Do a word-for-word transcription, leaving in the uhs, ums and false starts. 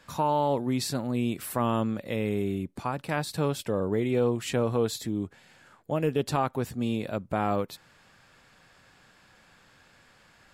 call recently from a podcast host or a radio show host who wanted to talk with me about